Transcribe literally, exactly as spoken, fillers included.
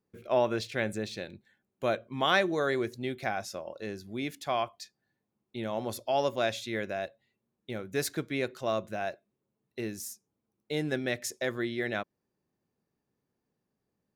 all this transition. But my worry with Newcastle is we've talked, you know, almost all of last year that, you know, this could be a club that is in the mix every year now.